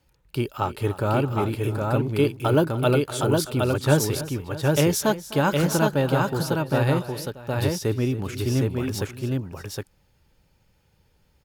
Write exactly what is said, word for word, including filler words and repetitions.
कि आखिरकार मेरी इनकम के अलग-अलग सोर्स की वजह से ऐसा क्या खतरा पैदा हो सकता है जिससे मेरी मुश्किलें बढ़ सकती हैं।